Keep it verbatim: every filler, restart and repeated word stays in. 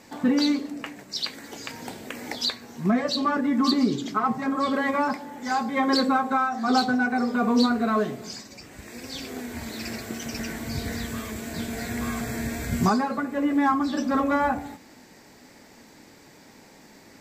श्री महेश कुमार जी डूडी, आपसे अनुरोध रहेगा कि आप भी एमएलए साहब का माला पहनाकर उनका बहुमान करावें। माल्यार्पण के लिए मैं आमंत्रित करूंगा